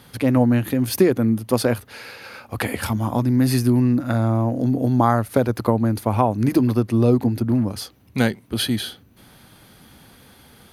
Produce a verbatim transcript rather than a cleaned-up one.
heb ik enorm in geïnvesteerd. En het was echt, oké, okay, ik ga maar al die missies doen uh, om, om maar verder te komen in het verhaal. Niet omdat het leuk om te doen was. Nee, precies.